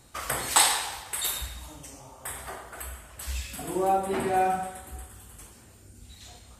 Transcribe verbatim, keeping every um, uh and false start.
Dua, tiga.